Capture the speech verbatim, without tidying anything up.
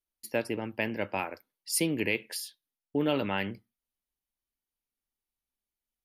hi van prendre part cinc grecs, un alemany,